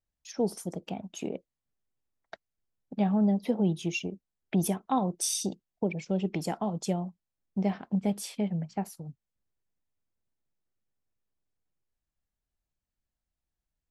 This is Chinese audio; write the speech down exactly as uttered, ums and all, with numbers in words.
束缚的感觉。然后呢，最后一句是比较傲气，或者说是比较傲娇。你在你在切什么？吓死我！